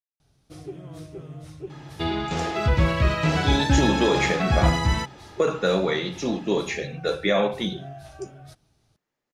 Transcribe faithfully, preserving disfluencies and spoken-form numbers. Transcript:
依著作权法，不得为著作权的标的。